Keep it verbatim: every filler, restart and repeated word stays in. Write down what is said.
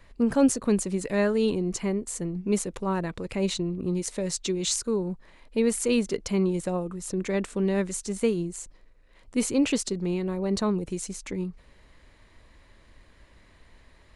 In consequence of his early, intense and misapplied application in his first Jewish school, he was seized at ten years old with some dreadful nervous disease. This interested me, and I went on with his history.